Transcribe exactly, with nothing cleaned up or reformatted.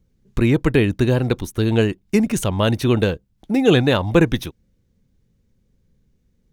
പ്രിയപ്പെട്ട എഴുത്തുകാരന്റെ പുസ്തകങ്ങൾ എനിക്ക് സമ്മാനിച്ചുകൊണ്ട് നിങ്ങൾ എന്നെ അമ്പരപ്പിച്ചു.